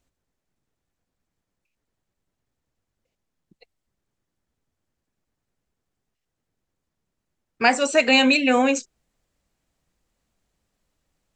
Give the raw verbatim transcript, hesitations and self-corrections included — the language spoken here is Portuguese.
Mas você ganha milhões.